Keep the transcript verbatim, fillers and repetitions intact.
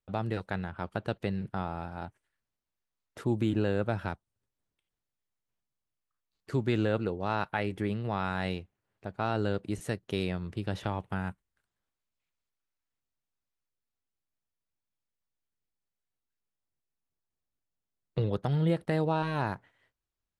อัลบั้มเดียวกันนะครับก็จะเป็นอ่า To Be Love อะครับ To Be Love หรือว่า I Drink Wine แล้วก็ Love is a Game พี่ก็ชอบมากโอ้ต้องเรียกได้ว่า